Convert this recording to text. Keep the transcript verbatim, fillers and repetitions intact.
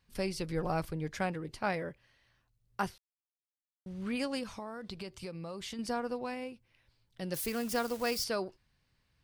phase of your life when you're trying to retire, I th- really hard to get the emotions out of the way and the feelings out of the way. So